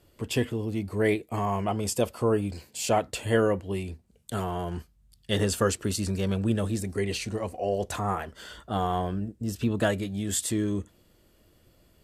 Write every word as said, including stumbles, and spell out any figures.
particularly great. Um, I mean, Steph Curry shot terribly um, in his first preseason game, and we know he's the greatest shooter of all time. Um, these people got to get used to